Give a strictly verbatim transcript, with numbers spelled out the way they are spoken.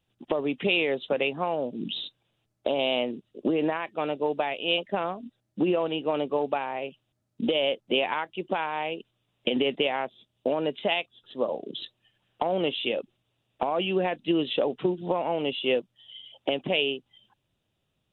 for repairs for their homes. And we're not going to go by income. We're only going to go by that they're occupied and that they are on the tax rolls. Ownership. All you have to do is show proof of ownership and pay